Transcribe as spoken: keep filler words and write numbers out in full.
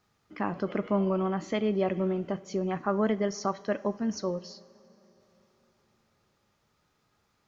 Sul mercato propongono una serie di argomentazioni a favore del software open source.